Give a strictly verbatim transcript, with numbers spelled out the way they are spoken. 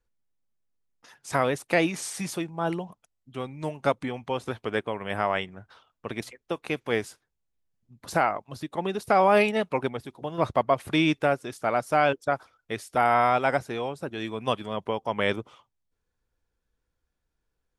¿Sabes que ahí sí soy malo? Yo nunca pido un postre después de comerme esa vaina, porque siento que pues, o sea, me estoy comiendo esta vaina porque me estoy comiendo las papas fritas, está la salsa, está la gaseosa, yo digo, no, yo no me puedo comer.